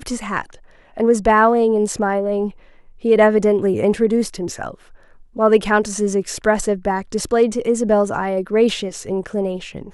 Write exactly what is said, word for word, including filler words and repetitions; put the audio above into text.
his hat and was bowing and smiling. He had evidently introduced himself, while the Countess's expressive back displayed to Isabel's eye a gracious inclination.